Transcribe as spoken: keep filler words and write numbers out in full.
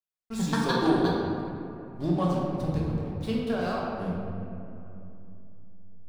할 수 있어도 무만 선택합니다. 진짜요? 네.